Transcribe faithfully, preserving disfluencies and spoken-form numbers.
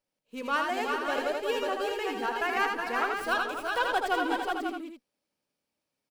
हिमालय पर्वतीय नगर में यातायात जाम सँ एकदम बचल अछि।